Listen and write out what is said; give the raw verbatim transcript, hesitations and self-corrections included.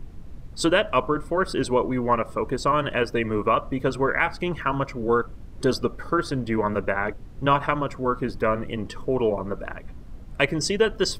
So that upward force is what we want to focus on as they move up, because we're asking how much work does the person do on the bag, not how much work is done in total on the bag. I can see that this